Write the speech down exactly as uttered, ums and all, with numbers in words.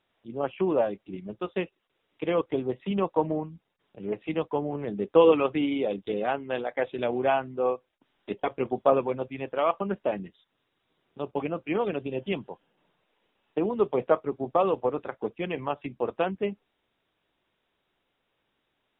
y no ayuda al clima. Entonces, creo que el vecino común, el vecino común, el de todos los días, el que anda en la calle laburando, que está preocupado porque no tiene trabajo, no está en eso. No, porque no, primero que no tiene tiempo. Segundo, pues está preocupado por otras cuestiones más importantes